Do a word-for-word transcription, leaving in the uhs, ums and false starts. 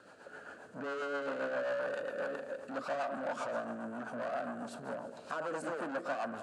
بلقاء مؤخرا نحو أسبوع. هذا لقاء